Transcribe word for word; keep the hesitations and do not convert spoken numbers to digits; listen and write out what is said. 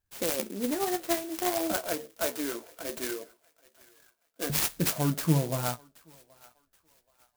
You know what I'm trying to say? I, I, I do, I do. It's, it's hard to allow